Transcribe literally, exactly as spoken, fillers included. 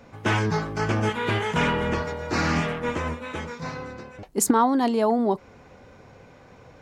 اسمعونا اليوم